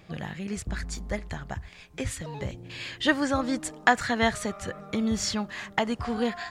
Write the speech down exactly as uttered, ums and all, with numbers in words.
de la release party d'Altarba et Sunday. Je vous invite à travers cette émission à découvrir